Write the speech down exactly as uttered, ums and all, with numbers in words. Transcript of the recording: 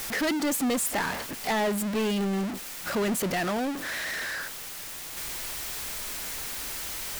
could dismiss that as being coincidental.